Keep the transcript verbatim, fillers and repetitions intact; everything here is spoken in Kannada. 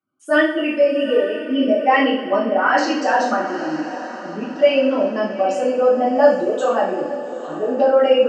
ಸಣ್ಣ ರಿಪೇರಿಗೆ ಈ ಮೆಕ್ಯಾನಿಕ್ ಒಂದ್ ರಾಶಿ ಚಾರ್ಜ್ ಮಾಡ್ತಿದ್ದಾನೆ. ಬಿಟ್ರೆ ಇನ್ನು ನನ್ನ ಪರ್ಸಲ್ ಇರೋದನ್ನೆಲ್ಲ ದೋಚೋ ಹಾಗಿದೆ. ಅದರ ದರೋಡೆ ಇದು.